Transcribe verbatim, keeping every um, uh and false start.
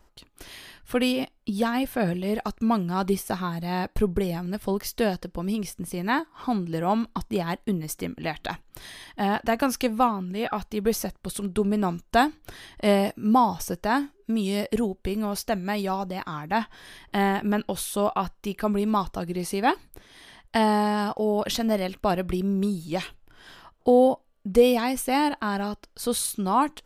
Fordi jeg føler at mange av disse her problemene folk støter på med hingstene sine handler om at de er understimulerte. Det er ganske vanlig at de blir sett på som dominante, masete, mye roping og stemme, ja det er det, men også at de kan bli mataggressive, og generelt bare bli mye. Og det jeg ser er at så snart